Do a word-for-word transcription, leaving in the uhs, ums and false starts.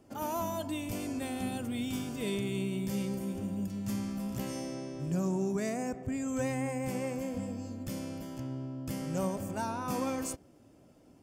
ordinary day. No April rain, no flowers.